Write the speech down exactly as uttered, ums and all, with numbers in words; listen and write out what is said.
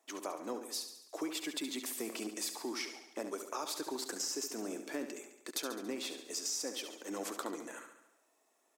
without notice. Quick strategic thinking is crucial, and with obstacles consistently impending, determination is essential in overcoming them.